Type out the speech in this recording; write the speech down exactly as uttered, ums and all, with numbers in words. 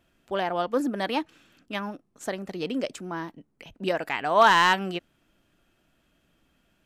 populer. Walaupun sebenarnya yang sering terjadi nggak cuma Bjorka doang gitu.